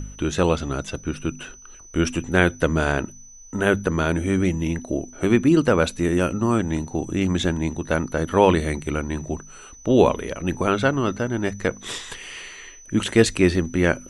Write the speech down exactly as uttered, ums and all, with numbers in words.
kehittyy sellaisena, että sä pystyt, pystyt näyttämään, näyttämään hyvin, niin kuin, hyvin viltävästi ja noin niin kuin ihmisen niin kuin tämän, tai roolihenkilön niin kuin puolia. Niin kuin hän sanoi, että hänen ehkä yksi keskeisimpiä